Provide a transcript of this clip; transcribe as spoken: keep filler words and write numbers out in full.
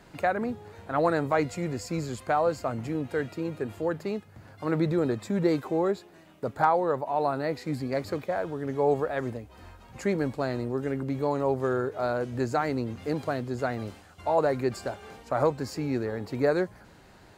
Academy, and I want to invite you to Caesar's Palace on June thirteenth and fourteenth. I'm going to be doing a two-day course, The Power of All on X using Exocad. We're going to go over everything. Treatment planning, we're going to be going over uh, designing, implant designing, all that good stuff. So I hope to see you there, and together